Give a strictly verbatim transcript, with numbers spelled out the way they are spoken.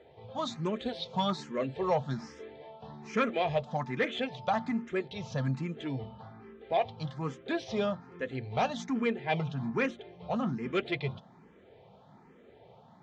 was not his first run for office. Sharma had fought elections back in twenty seventeen too. But it was this year that he managed to win Hamilton West on a Labour ticket.